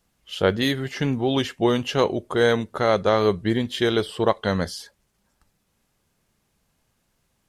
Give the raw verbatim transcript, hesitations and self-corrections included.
Шадиев үчүн бул иш боюнча УКМК дагы биринчи эле сурак эмес.